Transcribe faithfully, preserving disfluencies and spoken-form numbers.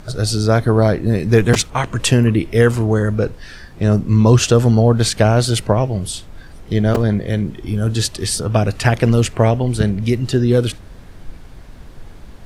That's exactly right. There's opportunity everywhere, but you know, most of them are disguised as problems. You know, and, and you know, just it's about attacking those problems and getting to the other